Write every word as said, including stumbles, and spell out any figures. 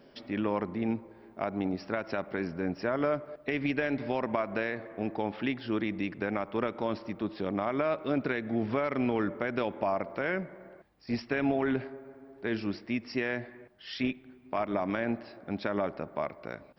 din administrația prezidențială, evident vorba de un conflict juridic de natură constituțională între guvernul pe de o parte, sistemul de justiție și Parlament în cealaltă parte.